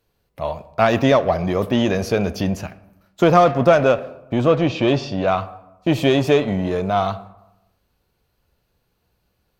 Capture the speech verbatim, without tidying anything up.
哦，那一定要挽留第一人称的精彩，所以他会不断的，比如说去学习啊，去学一些语言啊，